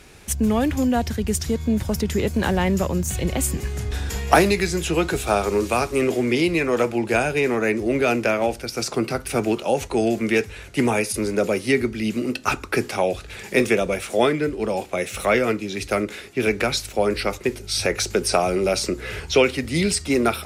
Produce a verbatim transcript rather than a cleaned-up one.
neunhundert registrierten Prostituierten allein bei uns in Essen. Einige sind zurückgefahren und warten in Rumänien oder Bulgarien oder in Ungarn darauf, dass das Kontaktverbot aufgehoben wird. Die meisten sind aber hier geblieben und abgetaucht. Entweder bei Freunden oder auch bei Freiern, die sich dann ihre Gastfreundschaft mit Sex bezahlen lassen. Solche Deals gehen nach